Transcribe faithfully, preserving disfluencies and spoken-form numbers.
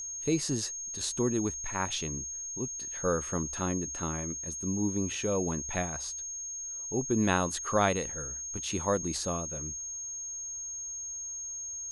Faces distorted with passion looked at her from time to time as the moving show went past. Open mouths cried at her, but she hardly saw them.